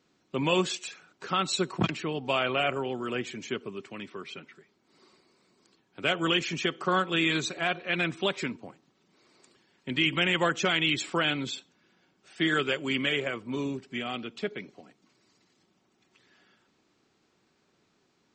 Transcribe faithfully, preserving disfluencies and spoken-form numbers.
the most consequential bilateral relationship of the twenty-first century. And that relationship currently is at an inflection point. Indeed, many of our Chinese friends fear that we may have moved beyond a tipping point.